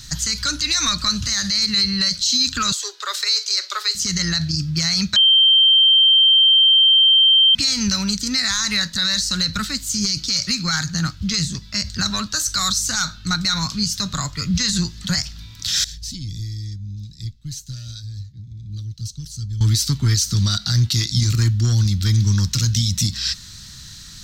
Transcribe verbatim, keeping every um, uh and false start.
Grazie. Continuiamo con te, Adelio, il ciclo su profeti e profezie della Bibbia, compiendo un itinerario attraverso le profezie che riguardano Gesù. E la volta scorsa abbiamo visto proprio Gesù Re. Sì, e, e questa la volta scorsa abbiamo visto questo, ma anche i re buoni vengono traditi.